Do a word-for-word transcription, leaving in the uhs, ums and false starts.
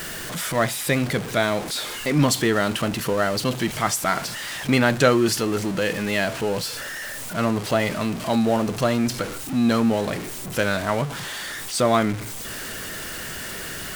for I think about, it must be around twenty-four hours, must be past that. I mean, I dozed a little bit in the airport and on the plane, on, on one of the planes, but no more like than an hour. So I'm